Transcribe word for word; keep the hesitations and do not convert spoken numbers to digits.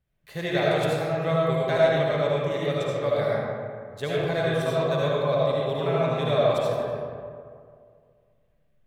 ଖେରୀ ରାଜସ୍ଥାନର କୋଟା ନିକଟବର୍ତ୍ତୀ ଏକ ଛୋଟ ଗାଁ, ଯେଉଁଠାରେ ଋଷଭଦେବଙ୍କ ଅତି ପୁରୁଣା ମନ୍ଦିର ଅବସ୍ଥିତ ।